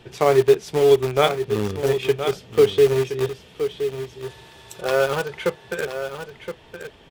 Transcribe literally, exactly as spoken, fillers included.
a tiny bit smaller than that, mm. and it should just push in easier. Uh, I had a trip. Uh, I had a trip.